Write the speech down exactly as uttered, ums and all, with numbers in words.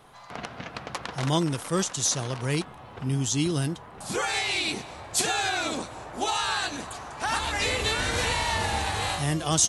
Among the first to celebrate, New Zealand. Three, two, one, Happy New Year! And Australia.